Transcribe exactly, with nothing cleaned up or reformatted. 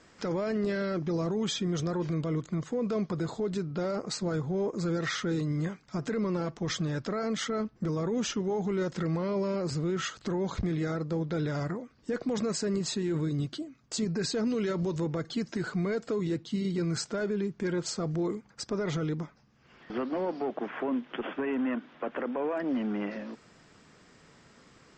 Крэдытаванне Беларусі міжнародным валютным фондам падыходзіць да свайго завяршэння. Атрымана апошняя транша, Беларусь увогуле атрымала звыш трох мільярдаў даляраў. Як можна ацаніць яе вынікі? Ці дасягнулі абодва бакі тых мэтаў, якія яны ставілі перад сабою? Спадар Жаліба. З аднаго боку, фонд сваімі патрабаваннямі